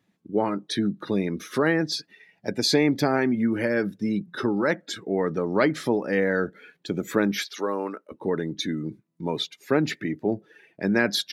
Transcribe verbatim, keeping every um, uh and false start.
want to claim France. At the same time, you have the correct or the rightful heir to the French throne, according to most French people, and that's